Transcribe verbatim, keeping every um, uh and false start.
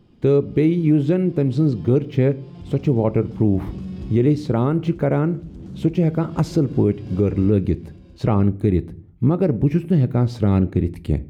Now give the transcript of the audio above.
تہٕ بیٚیہِ یُس زَن تٔمۍ سٕنٛز گٔر چھےٚ سۄ چھِ واٹر پرٛوٗف ییٚلہِ أسۍ سرٛان چھِ کَران سُہ چھِ ہٮ۪کان اَصٕل پٲٹھۍ گٔر لٲگِتھ سرٛان کٔرِتھ مگر بہٕ چھُس نہٕ ہٮ۪کان سرٛان کٔرِتھ کینٛہہ